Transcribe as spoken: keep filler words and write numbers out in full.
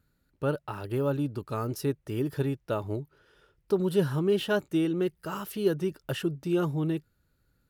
पर आगे वाली दुकान से तेल खरीदता हूँ तो मुझे हमेशा तेल में काफ़ी अधिक अशुद्धियाँ होने